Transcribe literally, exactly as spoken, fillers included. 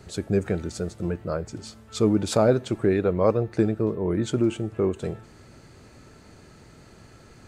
significantly since the mid nineties. So we decided to create a modern clinical O A E solution boasting